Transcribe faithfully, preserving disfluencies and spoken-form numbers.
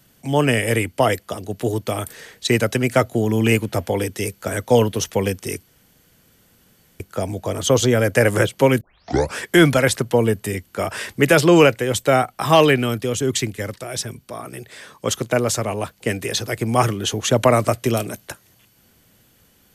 moneen eri paikkaan, kun puhutaan siitä, että mikä kuuluu liikuntapolitiikkaan ja koulutuspolitiikkaan mukana, sosiaali- ja terveyspolitiikkaa, ympäristöpolitiikkaa. Mitäs luulette, jos tämä hallinnointi olisi yksinkertaisempaa, niin olisiko tällä saralla kenties jotakin mahdollisuuksia parantaa tilannetta?